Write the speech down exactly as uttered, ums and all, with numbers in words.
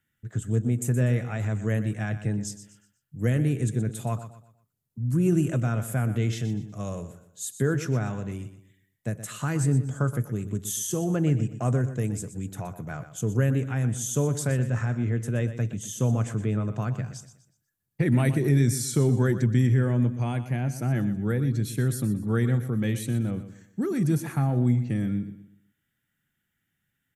because with me today, I have Randy Adkins. Randy is going to talk really about a foundation of spirituality that ties in perfectly with so many of the other things that we talk about. So Randy, I am so excited to have you here today. Thank you so much for being on the podcast. Hey, Mike, it is so great to be here on the podcast. I am ready to share some great information of really just how we can